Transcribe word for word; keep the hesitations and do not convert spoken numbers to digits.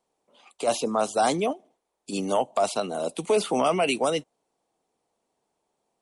que hace más daño y no pasa nada. Tú puedes fumar marihuana y